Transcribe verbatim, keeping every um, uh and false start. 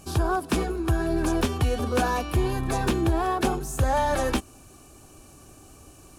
Жовті мальви під блакитним небом серед